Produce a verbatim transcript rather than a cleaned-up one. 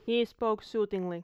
He spoke soothingly.